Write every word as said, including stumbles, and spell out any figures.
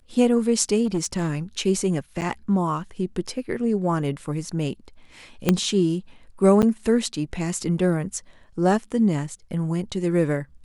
He had overstayed his time chasing a fat moth he particularly wanted for his mate, and she, growing thirsty past endurance, left the nest and went to the river.